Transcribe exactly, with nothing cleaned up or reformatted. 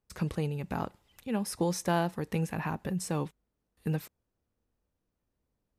complaining about, you know, school stuff or things that happen. So in the